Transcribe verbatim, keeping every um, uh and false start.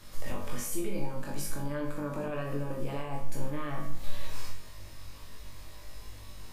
però è possibile che non capisco neanche una parola del loro dialetto, non è?